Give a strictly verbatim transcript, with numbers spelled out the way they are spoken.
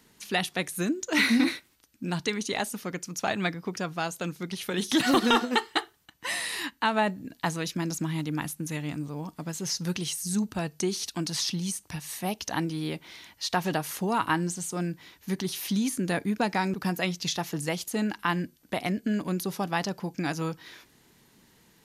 Flashbacks sind. Mhm. Nachdem ich die erste Folge zum zweiten Mal geguckt habe, war es dann wirklich völlig klar. Aber, also ich meine, das machen ja die meisten Serien so. Aber es ist wirklich super dicht und es schließt perfekt an die Staffel davor an. Es ist so ein wirklich fließender Übergang. Du kannst eigentlich die Staffel sechzehn an beenden und sofort weitergucken. Also